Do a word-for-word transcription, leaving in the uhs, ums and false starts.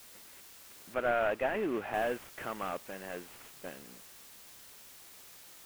But uh, a guy who has come up and has been